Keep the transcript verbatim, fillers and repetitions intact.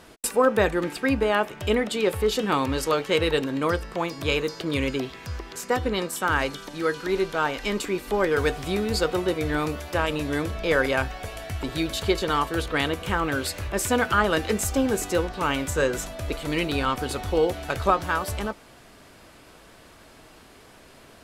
This four-bedroom, three-bath, energy-efficient home is located in the North Point gated community. Stepping inside, you are greeted by an entry foyer with views of the living room, dining room area. The huge kitchen offers granite counters, a center island, and stainless steel appliances. The community offers a pool, a clubhouse, and a